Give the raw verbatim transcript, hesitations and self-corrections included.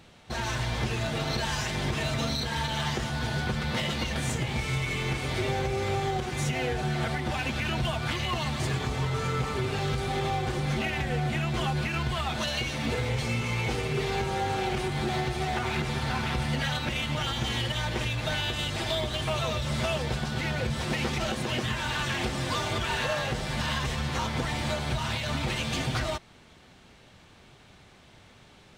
Everybody get them up, come on! Yeah, get them up, get them up! And I mean why, and I mean mine, come on, let's go! Oh, yeah, because when I, alright, I, I'll bring the fire, make you come.